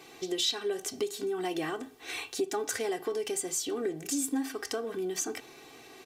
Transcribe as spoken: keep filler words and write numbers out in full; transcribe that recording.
de Charlotte Béquignan-Lagarde, qui est entrée à la Cour de cassation le dix-neuf octobre mille neuf cent quatre-vingt-dix.